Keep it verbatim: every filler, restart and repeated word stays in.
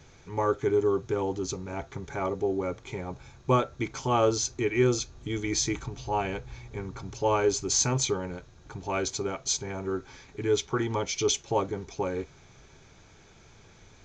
marketed or billed as a Mac compatible webcam, but because it is U V C compliant and complies, the sensor in it complies to that standard, it is pretty much just plug and play.